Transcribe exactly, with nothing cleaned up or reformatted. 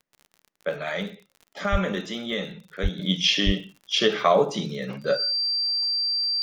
本来他们的经验可以一吃吃好几年的。